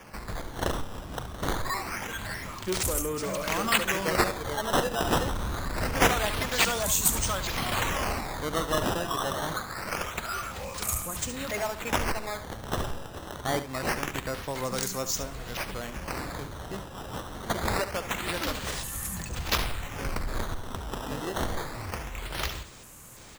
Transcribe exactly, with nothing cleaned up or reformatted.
Just by load. Oh no, she's trying to. Watching you. They got a kick in the mark. I mark him. Be careful, brother. His left side. I'm just trying. Get up. Get up.